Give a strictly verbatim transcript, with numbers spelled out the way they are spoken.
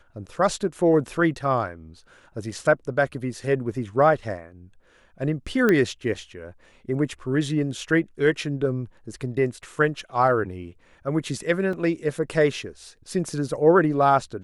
and thrust it forward three times as he slapped the back of his head with his right hand, an imperious gesture in which Parisian street urchindom has condensed French irony, and which is evidently efficacious, since it has already lasted